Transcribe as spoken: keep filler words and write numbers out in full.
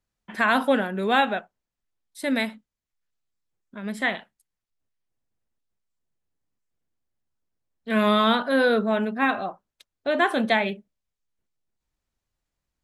ท้าคนเหรอหรือว่าแบบใช่ไหมอ่าไม่ใช่อ่ะอ๋อเออพอนึกภาพออกเออน่าสนใจ